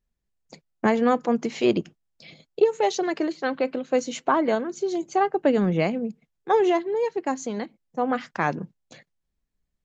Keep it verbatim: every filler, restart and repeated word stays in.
mas não a ponto de ferir. E eu fui achando aquele estranho, porque aquilo foi se espalhando. Eu disse, gente, será que eu peguei um germe? Mas o germe não ia ficar assim, né? Tão marcado.